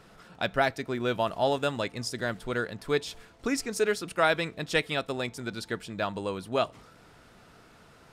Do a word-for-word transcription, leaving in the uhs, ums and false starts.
I practically live on all of them, like Instagram, Twitter, and Twitch. Please consider subscribing and checking out the links in the description down below as well.